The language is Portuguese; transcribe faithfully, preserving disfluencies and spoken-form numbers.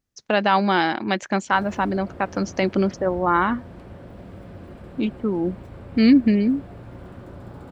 Pra dar uma, uma descansada, sabe? Não ficar tanto tempo no celular. E tu? Uhum.